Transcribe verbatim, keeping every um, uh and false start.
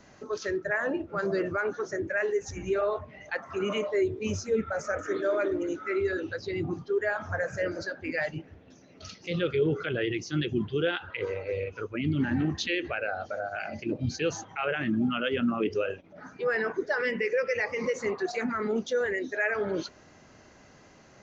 Central, cuando el Banco Central decidió adquirir este edificio y pasárselo al Ministerio de Educación y Cultura para hacer el Museo Figari. Es lo que busca la Dirección de Cultura, eh, proponiendo una noche para, para que los museos abran en un horario no habitual. Y bueno, justamente creo que la gente se entusiasma mucho en entrar a un museo